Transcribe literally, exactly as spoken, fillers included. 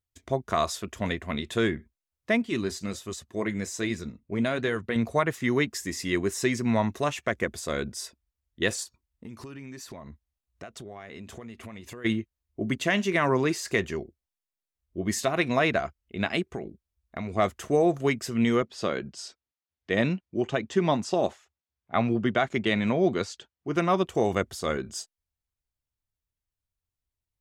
podcast for twenty twenty-two. Thank you, listeners, for supporting this season. We know there have been quite a few weeks this year with Season one flashback episodes. Yes, including this one. That's why in twenty twenty-three, we'll be changing our release schedule. We'll be starting later, in April, and we'll have twelve weeks of new episodes. Then, we'll take two months off, and we'll be back again in August with another twelve episodes.